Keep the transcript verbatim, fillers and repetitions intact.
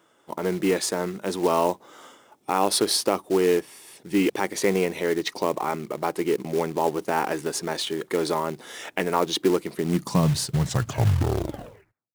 I'm in B S M as well. I also stuck with the Pakistani and Heritage Club. I'm about to get more involved with that as the semester goes on, and then I'll just be looking for new clubs once I come back.